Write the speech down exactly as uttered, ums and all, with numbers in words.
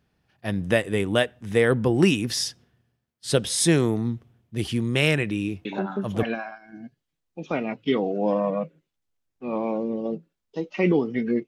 And that they let their beliefs subsume the humanity of the. Không phải là kiểu uh, uh, thay thay đổi về người